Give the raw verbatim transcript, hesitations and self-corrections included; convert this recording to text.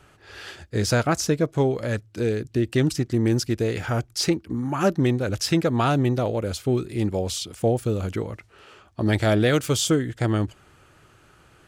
Så jeg er ret sikker på, at det gennemsnitlige menneske i dag har tænkt meget mindre, eller tænker meget mindre over deres fod, end vores forfædre har gjort. Og man kan lave et forsøg, kan man